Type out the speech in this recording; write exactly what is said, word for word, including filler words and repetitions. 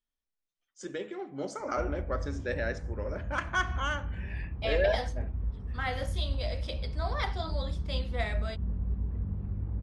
Se bem que é um bom salário, né? quatrocentos e dez reais por hora. É, é mesmo. Mas assim, não é todo mundo que tem verba.